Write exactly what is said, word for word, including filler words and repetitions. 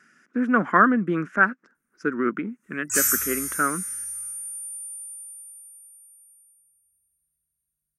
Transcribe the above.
There's no harm in being fat, said Ruby in a deprecating tone.